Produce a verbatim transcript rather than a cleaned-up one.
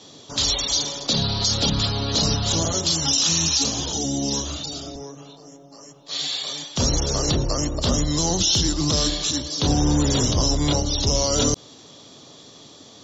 I know she like it, ooh, I'm a flyer.